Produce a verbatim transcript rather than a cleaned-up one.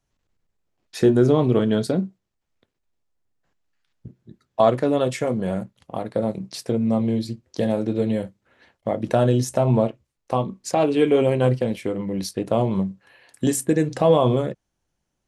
Şey ne zamandır oynuyorsun sen? Arkadan açıyorum ya. Arkadan çıtırından bir müzik genelde dönüyor. Bak, bir tane listem var. Tam sadece LoL oynarken açıyorum bu listeyi, tamam mı? Listenin tamamı